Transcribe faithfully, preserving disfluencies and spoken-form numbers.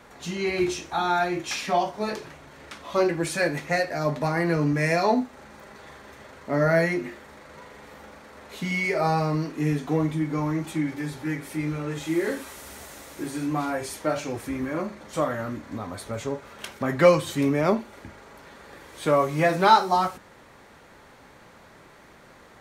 G H I chocolate, one hundred percent het albino male. Alright. He um, is going to be going to this big female this year. This is my special female. Sorry, I'm not my special. My ghost female. So he has not locked.